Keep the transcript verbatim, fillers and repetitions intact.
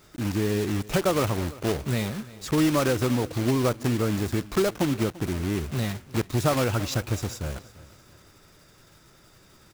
이제 이 태각을 하고 있고, 네. 소위 말해서 뭐 구글 같은 이런 이제 소위 플랫폼 기업들이 네. 이제 부상을 하기 시작했었어요.